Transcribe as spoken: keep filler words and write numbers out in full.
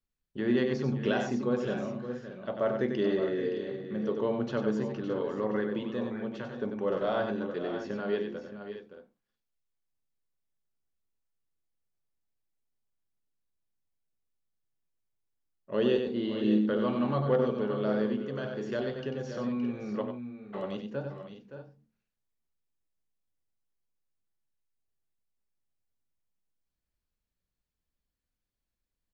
Yo diría que es un clásico ese, ¿no? Aparte que me tocó muchas veces que lo, lo repiten en muchas temporadas en la televisión abierta. Oye, y perdón, no me acuerdo, pero la de víctimas especiales, ¿quiénes son los protagonistas?